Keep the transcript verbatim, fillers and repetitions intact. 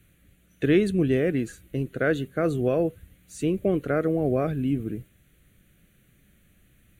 Três mulheres em traje casual se encontraram ao ar livre.